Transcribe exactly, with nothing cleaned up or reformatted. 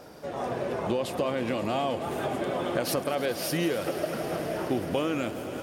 do Hospital Regional, essa travessia urbana